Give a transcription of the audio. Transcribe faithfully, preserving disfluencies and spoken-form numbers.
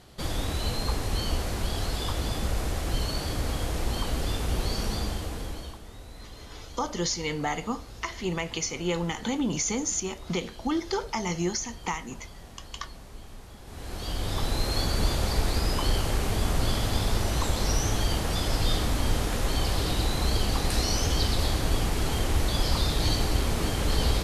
Otros, sin embargo, afirman que sería una reminiscencia del culto a la diosa Tanit.